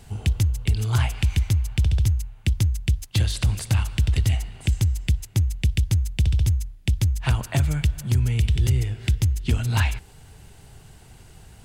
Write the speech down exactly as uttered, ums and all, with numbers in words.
in life. Just don't stop the dance. However you may live your life.